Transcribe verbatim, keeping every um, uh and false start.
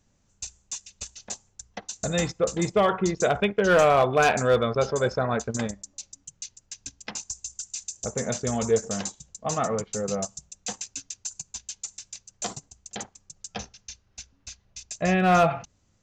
And these these dark keys, I think they're uh, Latin rhythms. That's what they sound like to me. I think that's the only difference. I'm not really sure though. And uh,